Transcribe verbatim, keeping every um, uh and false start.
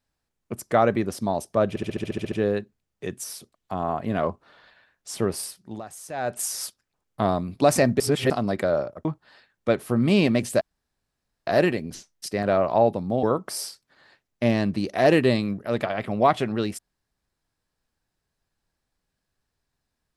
it's got to be the smallest budget. It's, uh, you know, sort of less sets, um, less ambitious, unlike a, but for me, it makes the editing stand out all the more. Works, and the editing, like I, I can watch it and really